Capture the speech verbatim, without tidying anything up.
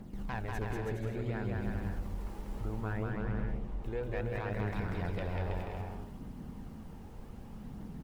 อ่านในสุภาษิตหรือยังรู้ไหมเรื่องนั้นกลายเป็นข่าวใหญ่แล้ว